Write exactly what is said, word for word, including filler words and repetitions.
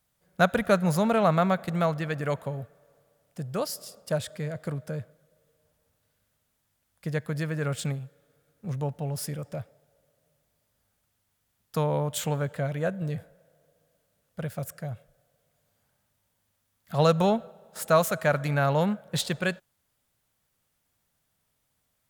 Napríklad mu zomrela mama, keď mal deväť rokov. To je dosť ťažké a kruté. Keď ako deväťročný už bol polosirota. To človeka riadne prefacká. Alebo stal sa kardinálom ešte pred